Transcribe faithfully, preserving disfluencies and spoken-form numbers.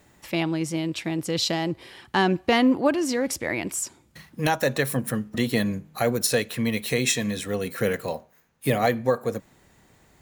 families in transition. Um, Ben, what is your experience? Not that different from Deacon. I would say communication is really critical. You know, I work with a